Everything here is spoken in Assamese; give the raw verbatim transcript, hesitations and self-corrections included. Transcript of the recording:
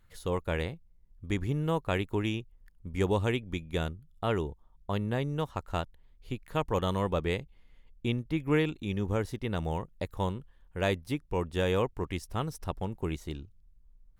চৰকাৰে বিভিন্ন কাৰিকৰী, ব্যৱহাৰিক বিজ্ঞান আৰু অন্যান্য শাখাত শিক্ষা প্ৰদানৰ বাবে ইন্টিগ্ৰেল ইউনিভাৰ্চিটি নামৰ এখন ৰাজ্যিক পৰ্যায়ৰ প্ৰতিষ্ঠান স্থাপন কৰিছিল।